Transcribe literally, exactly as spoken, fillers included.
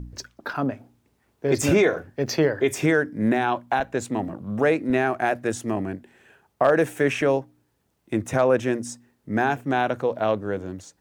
It's coming. There's it's no, here. It's here. It's here now at this moment. Right now at this moment. Artificial intelligence, mathematical algorithms